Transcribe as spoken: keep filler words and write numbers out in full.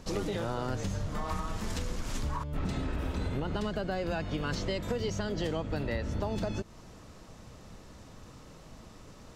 行きます。またまただいぶ空きましてくじさんじゅうろっぷんです。とんかつ